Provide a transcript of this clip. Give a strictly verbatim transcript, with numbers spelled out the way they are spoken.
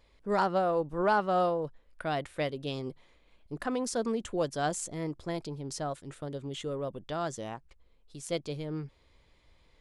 "Bravo! Bravo!" cried Fred again, and coming suddenly towards us and planting himself in front of Monsieur Robert Darzac, he said to him,